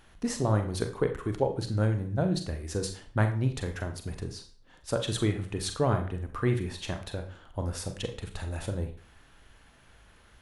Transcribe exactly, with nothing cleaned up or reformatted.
This line was equipped with what was known in those days as magnetotransmitters, such as we have described in a previous chapter on the subject of telephony.